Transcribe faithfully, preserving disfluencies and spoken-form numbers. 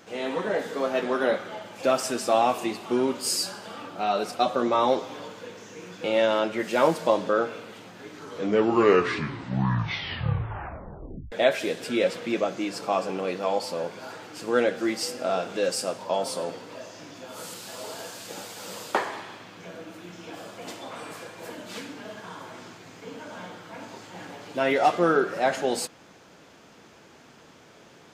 And we're going to go ahead and we're going to dust this off, these boots, uh, this upper mount, and your jounce bumper. And then we're going to actually actually a T S P about these causing noise also. So we're going to grease uh, this up also. Now your upper actual